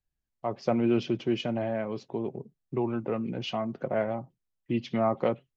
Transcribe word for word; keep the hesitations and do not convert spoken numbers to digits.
पाकिस्तान में जो सिचुएशन है उसको डोनाल्ड ट्रम्प ने शांत कराया बीच में आकर।